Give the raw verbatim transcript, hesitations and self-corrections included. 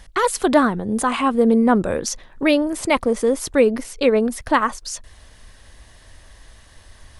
As for diamonds, I have them in numbers. Rings, necklaces, sprigs, earrings, clasps.